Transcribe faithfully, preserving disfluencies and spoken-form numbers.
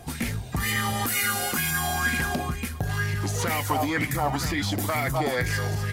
It's time for the End of Conversation podcast.